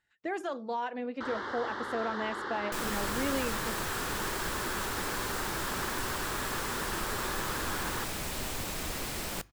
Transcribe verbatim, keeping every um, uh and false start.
There's a lot. I mean, we could do a whole episode on this, but, you know, really just